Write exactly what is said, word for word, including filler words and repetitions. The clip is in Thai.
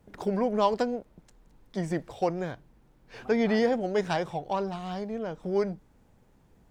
คุมลูกน้องตั้งกี่สิบคนน่ะแล้วอยู่ดีให้ผมไปขายของออนไลน์นี่แหละคุณ